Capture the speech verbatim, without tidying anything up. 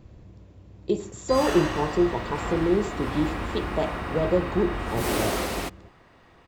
it's so important for customers to give feedback whether good or bad